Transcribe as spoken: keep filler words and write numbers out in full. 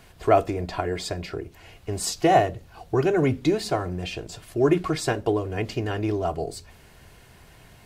throughout the entire century. Instead, we're going to reduce our emissions forty percent below nineteen ninety levels